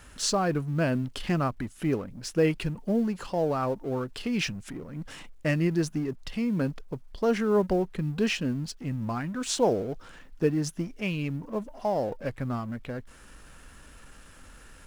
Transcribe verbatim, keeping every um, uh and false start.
side of men cannot be feelings. They can only call out or occasion feeling, and it is the attainment of pleasurable conditions in mind or soul that is the aim of all economic activity.